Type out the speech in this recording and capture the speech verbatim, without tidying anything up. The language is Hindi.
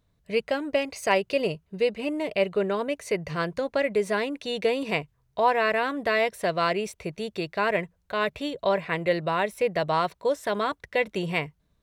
रिकम्बेंट साइकिलें विभिन्न एर्गोनोमिक सिद्धांतों पर डिज़ाइन की गई हैं और आरामदायक सवारी स्थिति के कारण काठी और हैंडलबार से दबाव को समाप्त करती हैं।